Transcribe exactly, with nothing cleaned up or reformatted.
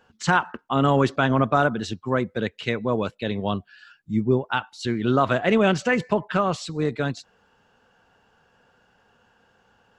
Tap, I always bang on about it, but it's a great bit of kit, well worth getting one. You will absolutely love it. Anyway, on today's podcast, we're going to